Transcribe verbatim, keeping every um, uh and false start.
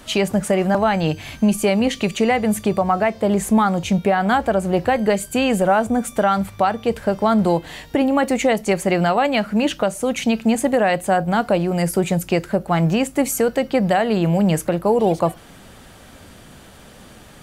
честных соревнований. Миссия Мишки в Челябинске – помогать талисману чемпионата развлекать гостей из разных стран в парке Тхэквондо. Принимать участие в соревнованиях Мишка-Сочник не собирается, однако юные сочинские тхэквондисты все-таки дали ему несколько уроков.